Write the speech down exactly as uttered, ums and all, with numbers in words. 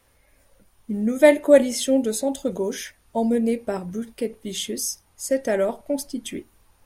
Une nouvelle coalition de centre-gauche, emmenée par Butkevičius, s'est alors constituée.